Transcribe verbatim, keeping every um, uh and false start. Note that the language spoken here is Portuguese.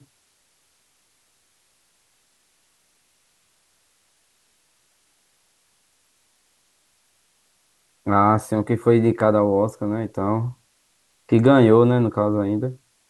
Ah, sim, o que foi indicado ao Oscar, né? Então, que ganhou, né? No caso ainda.